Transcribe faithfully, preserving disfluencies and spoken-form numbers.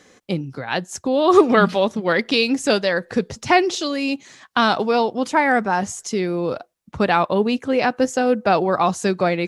in grad school. We're both working. So there could potentially, uh, we'll, we'll try our best to put out a weekly episode, but we're also going to